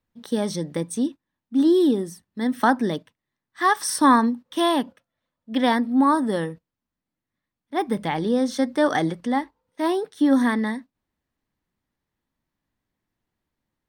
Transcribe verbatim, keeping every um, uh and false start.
يا جدتي. Please من فضلك. Have some cake grandmother. ردت عليها الجدة وقالت له Thank you هانا.